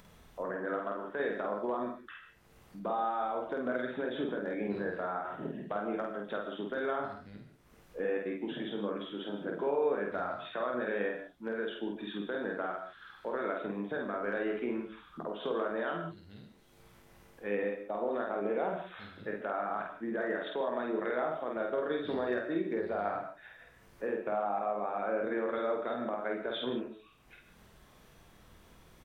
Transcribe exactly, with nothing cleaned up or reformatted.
horrein dela bat urte, eta orduan ba, aurten berriz nahi zuten egin, eta ba, nigan pentsatu zutela, e, ikusi zuen hori zuzentzeko, eta pixka bat nire, nire eskurti zuten, eta horrela zen nintzen, ba, beraiekin auzolanean, E, Gabonak aldera, eta bidai asko Amaiurrera, joan da etorri Zumaiatik, eta eta ba, herri horre daukan ba, gaitasun